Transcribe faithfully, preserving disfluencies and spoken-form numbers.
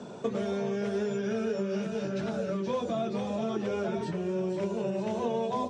با بلای تو